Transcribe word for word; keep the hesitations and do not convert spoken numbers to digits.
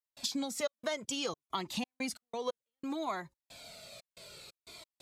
National sale event deals on Camrys, Corollas, and more.